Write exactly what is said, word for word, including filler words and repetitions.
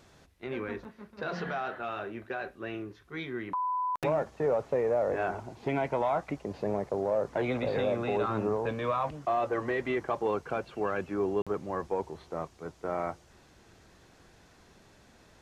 Anyways, tell us about, uh, you've got Lane Screegery. Lark, too, I'll tell you that right yeah. now. Sing like a lark? He can sing like a lark. Are you going to be singing lead on the new album? Uh, there may be a couple of cuts where I do a little bit more vocal stuff, but, uh...